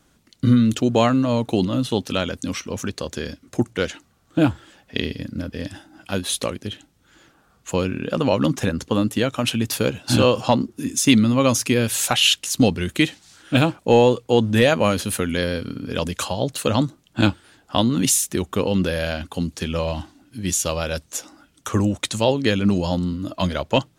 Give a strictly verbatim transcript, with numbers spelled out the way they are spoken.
To barn og kone solgte leiligheten i Oslo og flyttet til Portør, ja. I, nede i Aust-Agder. For, ja, det var vel omtrent på den tida, kanskje litt før. Så han, Simen var ganske fersk småbruker. Ja. Og, og det var jo selvfølgelig radikalt for han. Ja. Han visste jo ikke om det kom til å vise seg å være et klokt valg, eller noe han angret på.